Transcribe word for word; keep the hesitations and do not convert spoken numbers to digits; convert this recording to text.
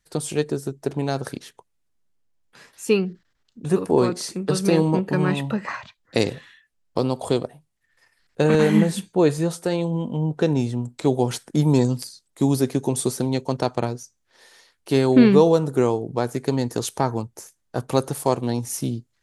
estão sujeitas a determinado risco. Sim, pode Depois, eles têm simplesmente uma, nunca mais um. pagar. É, pode não correr bem. Ah, mas depois eles têm um, um mecanismo que eu gosto imenso, que eu uso aquilo como se fosse a minha conta a prazo, que é o Hum, Go and Grow. Basicamente, eles pagam-te a plataforma em si